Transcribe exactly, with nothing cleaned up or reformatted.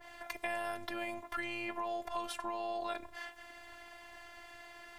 and doing pre-roll, post-roll, and